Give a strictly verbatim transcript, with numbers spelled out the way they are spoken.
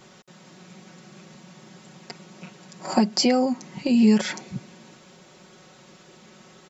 хотел йир